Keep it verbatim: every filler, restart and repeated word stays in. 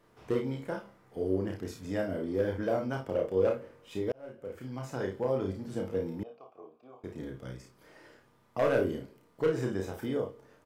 técnica o una especificidad en habilidades blandas para poder llegar al perfil más adecuado de los distintos emprendimientos productivos que tiene el país. Ahora bien, ¿cuál es el desafío?